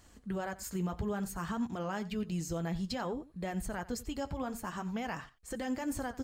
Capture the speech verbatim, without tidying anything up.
dua ratus lima puluhan saham melaju di zona hijau dan seratus tiga puluhan saham merah, sedangkan seratus